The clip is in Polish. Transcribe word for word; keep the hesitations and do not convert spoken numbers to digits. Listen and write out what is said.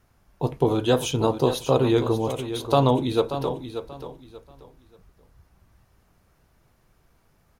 "Odpowiedziawszy na to, stary jegomość stanął i zapytał."